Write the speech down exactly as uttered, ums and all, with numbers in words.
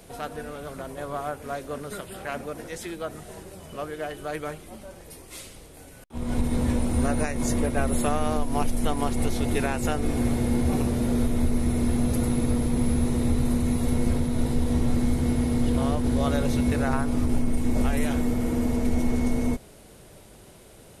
साथ दिनुभएको धन्यवाद। लाइक गर्नु, सब्सक्राइब गर्नु, जेसुकै गर्नु। लभ यु गाइज, बाई बाई। ल गाइज केटाहरू छ मस्त मस्त सुतिरहेछन्। सब गलेर सुतिरहन्। आइया